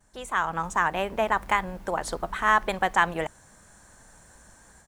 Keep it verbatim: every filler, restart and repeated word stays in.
พี่สาวน้องสาวได้ได้รับการตรวจสุขภาพเป็นประจำอยู่แล้ว